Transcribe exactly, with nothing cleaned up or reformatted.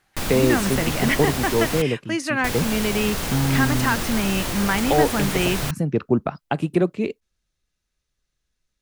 You know I'm a city again. orgulloso de lo que Please join our hiciste. community. Come and talk Mm, to me. My name o is Lindsay. empezaste a sentir culpa. Aquí creo que